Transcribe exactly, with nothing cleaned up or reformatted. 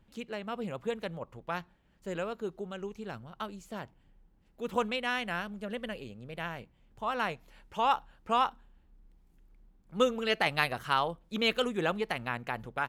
คิดอะไรมากเพราะเห็นว่าเพื่อนกันหมดถูกปะเสร็จแล้วก็คือกูมารู้ทีหลังว่าเอาอีสัตว์กูทนไม่ได้นะมึงจะเล่นเป็นนางเอกอย่างนี้ไม่ได้เพราะอะไรเพราะเพราะมึงมึงเลยแต่งงานกับเขาอีเมย์ก็รู้อยู่แล้วมึงจะแต่งงานกันถูกปะ